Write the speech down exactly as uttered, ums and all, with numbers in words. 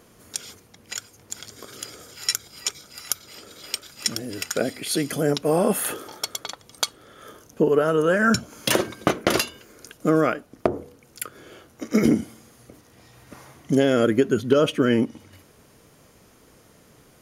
And just back your C-clamp off. Pull it out of there. All right. Now to get this dust ring